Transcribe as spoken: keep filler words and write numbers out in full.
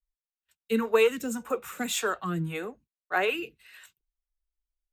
in a way that doesn't put pressure on you, right?